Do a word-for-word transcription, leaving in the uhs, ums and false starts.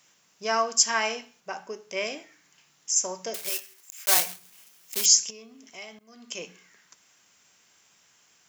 Yao Cai Bak Kut Teh, Salted Egg Fried Fish Skin and Mooncake.